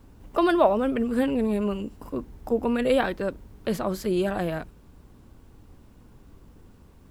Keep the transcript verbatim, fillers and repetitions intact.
ก็มันบอกว่ามันเป็นเพื่อนกันไงมึงคือกูก็ไม่ได้อยากจะไปเซาซีอะไรอะ